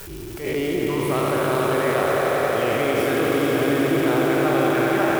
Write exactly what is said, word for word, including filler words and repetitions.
کہ ایک دو سال تک کام کرے گا، لیکن اس سے تو تین مہینے میں کام کرنا بند کر دیا،